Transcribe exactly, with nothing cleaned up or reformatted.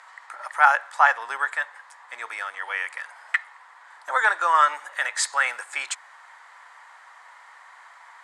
Apply the lubricant and you'll be on your way again. Then we're going to go on and explain the feature.